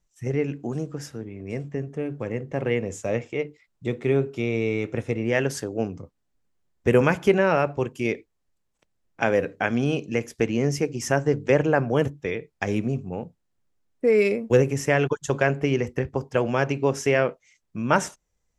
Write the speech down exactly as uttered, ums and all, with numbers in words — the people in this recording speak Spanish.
Ser el único sobreviviente dentro de cuarenta rehenes, ¿sabes qué? Yo creo que preferiría lo segundo. Pero más que nada porque, a ver, a mí la experiencia quizás de ver la muerte ahí mismo, Sí. puede que sea algo chocante y el estrés postraumático sea más